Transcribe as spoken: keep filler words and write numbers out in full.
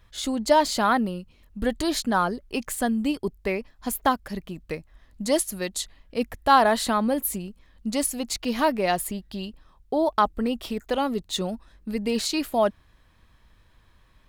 ਸ਼ੁਜਾ ਸ਼ਾਹ ਨੇ ਬ੍ਰਿਟਿਸ਼ ਨਾਲ ਇੱਕ ਸੰਧੀ ਉੱਤੇ ਹਸਤਾਖਰ ਕੀਤੇ, ਜਿਸ ਵਿੱਚ ਇੱਕ ਧਾਰਾ ਸ਼ਾਮਲ ਸੀ ਜਿਸ ਵਿੱਚ ਕਿਹਾ ਗਿਆ ਸੀ ਕਿ ਉਹ ਆਪਣੇ ਖੇਤਰਾਂ ਵਿੱਚੋਂ ਵਿਦੇਸ਼ੀ ਫੌਜਾਂ ਨੂੰ ਵਾਪਸ ਲੈ ਲਵੇਗਾ।